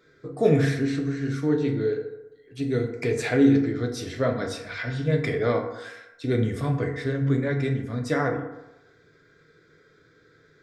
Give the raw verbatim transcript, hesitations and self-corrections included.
共识是不是说这个这个给彩礼的，比如说几十万块钱，还是应该给到这个女方本身，不应该给女方家里？